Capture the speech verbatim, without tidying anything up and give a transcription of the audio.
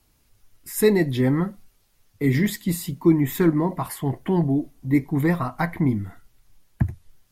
Senedjem est jusqu'ici connu seulement par son tombeau découvert à Akhmim.